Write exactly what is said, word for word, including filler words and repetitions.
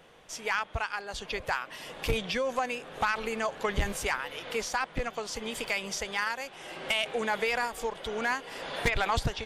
si apra alla società, che i giovani parlino con gli anziani, che sappiano cosa significa insegnare, è una vera fortuna per la nostra città.